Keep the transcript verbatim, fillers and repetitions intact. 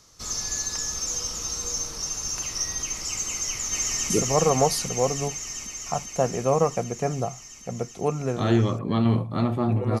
بس بره مصر برضو حتى الإدارة كانت بتمنع، كانت بتقول لل- ايوه، ما انا انا فاهمك. انا